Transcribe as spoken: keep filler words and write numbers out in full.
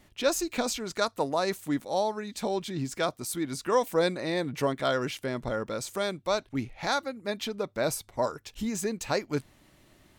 Jesse Custer's got the life. We've already told you he's got the sweetest girlfriend and a drunk Irish vampire best friend, but we haven't mentioned the best part. He's in tight with